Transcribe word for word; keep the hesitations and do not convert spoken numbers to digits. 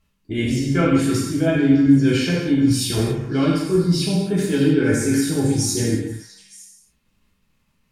Les visiteurs du festival élisent chaque édition leur exposition préférée de la section officielle.